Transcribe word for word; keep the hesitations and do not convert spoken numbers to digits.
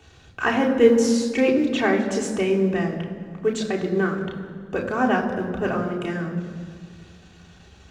I had been straitly charged to stay in bed, which I did not, but got up and put on a gown.